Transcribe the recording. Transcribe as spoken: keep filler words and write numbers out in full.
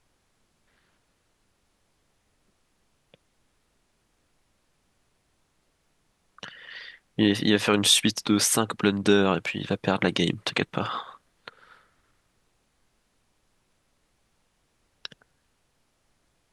Il, il va faire une suite de cinq blunders et puis il va perdre la game, t'inquiète pas.